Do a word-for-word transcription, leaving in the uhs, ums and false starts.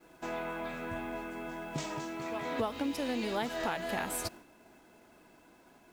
Welcome to the New Life Podcast.